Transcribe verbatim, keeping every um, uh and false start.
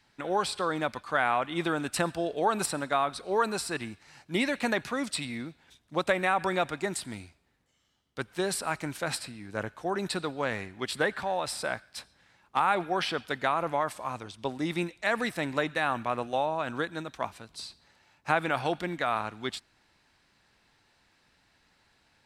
or stirring up a crowd, either in the temple or in the synagogues or in the city. Neither can they prove to you what they now bring up against me. But this I confess to you, that according to the way which they call a sect, I worship the God of our fathers, believing everything laid down by the law and written in the prophets, having a hope in God, which